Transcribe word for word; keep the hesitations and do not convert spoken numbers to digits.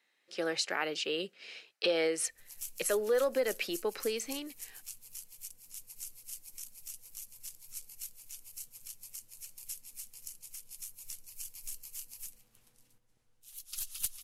particular strategy is it's a little bit of people pleasing.